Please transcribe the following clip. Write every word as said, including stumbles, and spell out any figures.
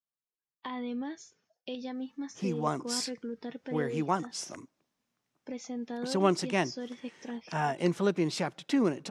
Además, ella misma se he wants a where he wants them. So once again, uh, in Philippians chapter two, when it